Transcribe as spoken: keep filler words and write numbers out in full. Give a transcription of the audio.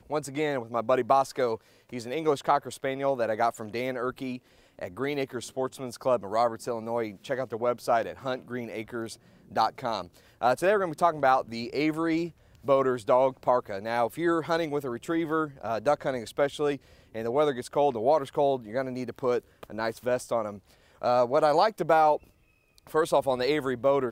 Once again, with my buddy Bosco. He's an English Cocker Spaniel that I got from Dan Erkey at Green Acres Sportsman's Club in Roberts, Illinois. Check out their website at hunt green acres dot com. Uh, today we're going to be talking about the Avery Boaters Dog Parka. Now, if you're hunting with a retriever, uh, duck hunting especially, and the weather gets cold, the water's cold, you're going to need to put a nice vest on them. Uh, what I liked about, first off, on the Avery Boaters,